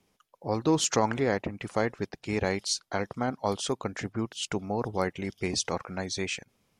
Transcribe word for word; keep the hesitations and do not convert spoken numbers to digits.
Although strongly identified with gay rights, Altman also contributes to more widely based organizations.